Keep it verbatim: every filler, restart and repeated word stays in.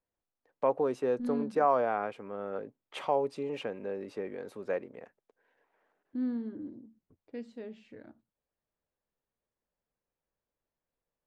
包括一些宗嗯教呀、什么超精神的一些元素在里面。嗯，这确实。